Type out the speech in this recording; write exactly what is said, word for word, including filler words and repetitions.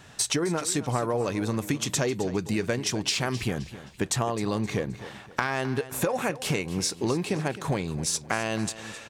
During that super high roller, he was on the feature table with the eventual champion, Vitaly Lunkin. And Phil had kings, Lunkin had queens, and